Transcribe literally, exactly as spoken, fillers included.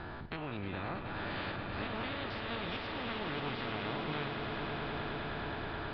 상황입니다.